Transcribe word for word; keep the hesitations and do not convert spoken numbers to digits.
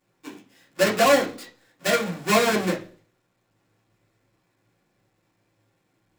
They don't. They run.